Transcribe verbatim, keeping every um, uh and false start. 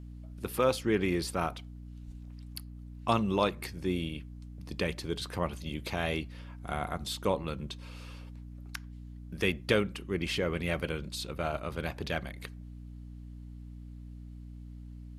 The first really is that, unlike the the data that has come out of the U K uh, and Scotland, they don't really show any evidence of a, of an epidemic.